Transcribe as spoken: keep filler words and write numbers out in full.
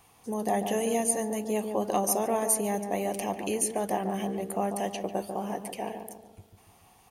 ما در جایی از زندگی خود آزار و اذیت و یا تبعیض را در محل کار تجربه خواهد کرد.